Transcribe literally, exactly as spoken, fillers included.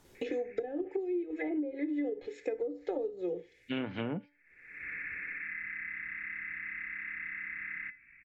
E o branco e o vermelho juntos, fica gostoso. Uhum.